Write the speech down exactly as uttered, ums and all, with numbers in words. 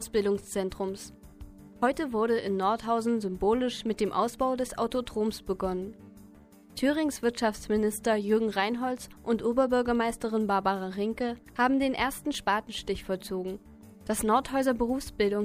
Ausbildungszentrums. Heute wurde in Nordhausen symbolisch mit dem Ausbau des Autodroms begonnen. Thürings Wirtschaftsminister Jürgen Reinholz und Oberbürgermeisterin Barbara Rinke haben den ersten Spatenstich vollzogen. Das Nordhäuser Berufsbildungs-